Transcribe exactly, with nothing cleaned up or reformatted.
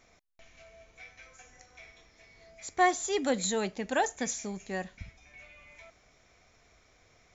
спасибо джой ты просто супер